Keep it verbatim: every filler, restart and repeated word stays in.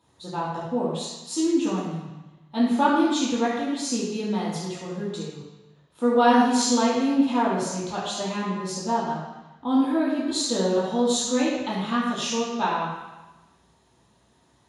about the horse, soon joined them, and from him she directly received the amends which were her due. For while he slightly and carelessly touched the hand of Isabella, on her he bestowed a whole scrape and half a short bow.